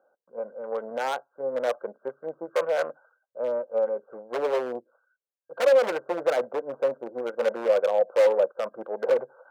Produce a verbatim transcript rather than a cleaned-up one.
and, and we're not seeing enough consistency from him, and, and it's really, coming into the season, I didn't think that he was going to be like an all-pro like some people did.